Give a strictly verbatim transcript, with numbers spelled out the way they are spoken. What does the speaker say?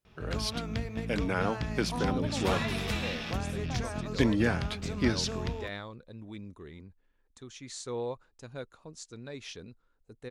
And now his family's wealthy. And yet he is down and wind green till she saw, to her consternation, that there